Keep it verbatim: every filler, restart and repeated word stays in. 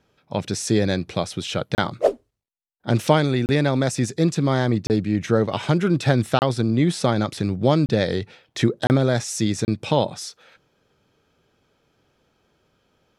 after C N N Plus was shut down. And finally, Lionel Messi's Inter Miami debut drove one hundred ten thousand new signups in one day to M L S Season Pass.